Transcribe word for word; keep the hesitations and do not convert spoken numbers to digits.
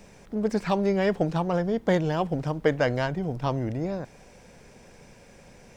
มันจะทำยังไงผมทำอะไรไม่เป็นแล้วผมทำเป็นแต่งานที่ผมทำอยู่เนี่ย